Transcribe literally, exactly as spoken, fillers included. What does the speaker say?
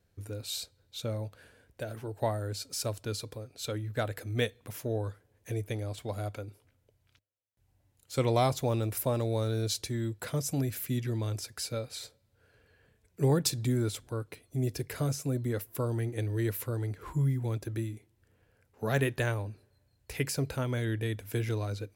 this. So that requires self-discipline. So you've got to commit before anything else will happen. So the last one and the final one is to constantly feed your mind success. In order to do this work, you need to constantly be affirming and reaffirming who you want to be. Write it down. Take some time out of your day to visualize it.